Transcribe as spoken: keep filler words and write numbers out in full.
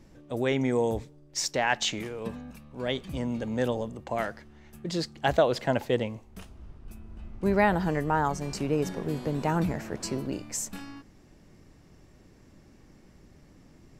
a Waymule statue right in the middle of the park, which is, I thought was kind of fitting. We ran one hundred miles in two days, but we've been down here for two weeks.